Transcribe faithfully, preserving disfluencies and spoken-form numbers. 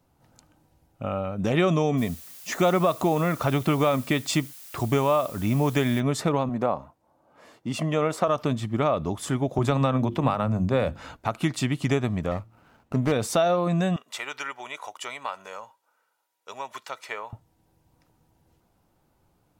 어, 내려놓음님, 휴가를 받고 오늘 가족들과 함께 집 도배와 리모델링을 새로 합니다. 이십 년을 살았던 집이라 녹슬고 고장나는 것도 많았는데 바뀔 집이 기대됩니다. 근데 쌓여있는 재료들을 보니 걱정이 많네요. 응원 부탁해요.